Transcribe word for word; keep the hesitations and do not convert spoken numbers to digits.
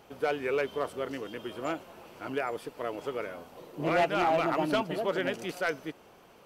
जाली जेललाई क्रस गर्ने भन्ने विषयमा हामीले आवश्यक परामर्श गरे हो हामीसँग बीस पर्सेन्ट है तीस चालीस